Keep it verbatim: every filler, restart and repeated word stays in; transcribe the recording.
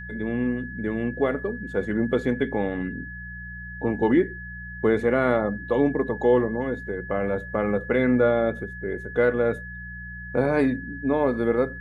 de un, de un cuarto, o sea, si había un paciente con, con COVID, pues era todo un protocolo, ¿no? Este, para las, para las prendas, este, sacarlas. Ay, no, de verdad,